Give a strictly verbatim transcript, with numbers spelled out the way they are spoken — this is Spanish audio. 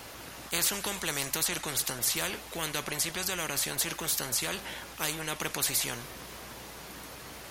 Es un complemento circunstancial cuando a principios de la oración circunstancial hay una preposición.